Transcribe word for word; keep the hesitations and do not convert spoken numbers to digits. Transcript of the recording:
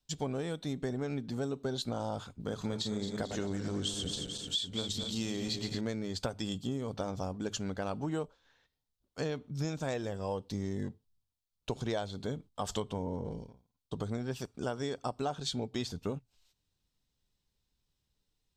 Υπονοεί ότι περιμένουν οι developers να έχουμε έτσι κάποιο είδους συγκλονιστική συγκεκριμένη στρατηγική όταν θα μπλέξουν με καραμπούγιο. Ε, δεν θα έλεγα ότι το χρειάζεται αυτό το, το παιχνίδι. Δηλαδή απλά χρησιμοποιήστε το.